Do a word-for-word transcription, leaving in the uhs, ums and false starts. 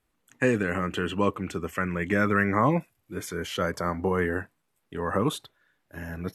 Hey there, hunters. Welcome to the Friendly Gathering Hall. This is Chi-Town Boy, your, your host, and let's